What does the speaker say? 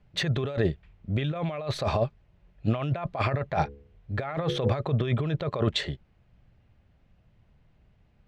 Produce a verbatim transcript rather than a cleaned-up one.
କିଛି ଦୂରରେ ବିଲମାଳ ସହ ନଣ୍ଡା ପାହାଡ଼ଟା ଗାଁର ଶୋଭାକୁ ଦ୍ୱିଗୁଣିତ କରୁଛି।